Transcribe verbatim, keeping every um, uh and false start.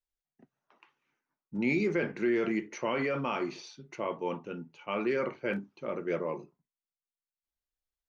Ni fedrir eu troi ymaith tra bod yn talu'r rhent arferol.